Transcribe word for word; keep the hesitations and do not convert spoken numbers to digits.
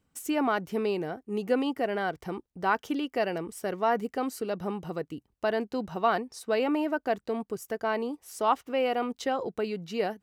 अस्य माध्यमेन निगमीकरणार्थं दाखिलीकरणं सर्वाधिकं सुलभं भवति, परन्तु भवान् स्वयमेव कर्तुं पुस्तकानि, सॉफ्टवेयरं च उपयुज्य